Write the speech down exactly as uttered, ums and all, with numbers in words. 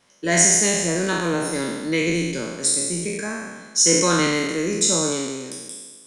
La existencia de una población negrito específica se pone en entredicho hoy en día.